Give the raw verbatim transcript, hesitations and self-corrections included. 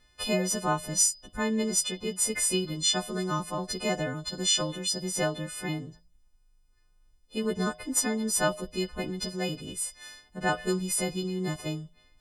Years of office, the Prime Minister did succeed in shuffling off altogether onto the shoulders of his elder friend. He would not concern himself with the appointment of ladies, about whom he said he knew nothing,